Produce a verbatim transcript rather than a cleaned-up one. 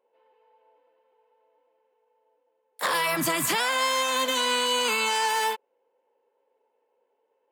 I am titanium.